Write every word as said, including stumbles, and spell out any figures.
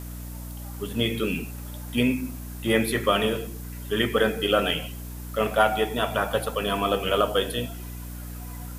उजनीतून तीन T M C पाणी रेल्वेपर्यंत दिला नाही, कारण का देत नाही? आपल्या हक्काचं पाणी आम्हाला मिळायला पाहिजे.